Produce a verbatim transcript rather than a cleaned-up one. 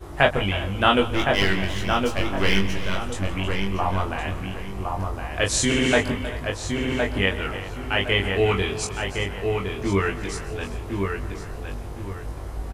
Happily, none of the air machines had range enough to reach Llama Land. As soon as I could, as soon as I gathered, I gave orders. I gave orders. Doer discipline. Doer discipline.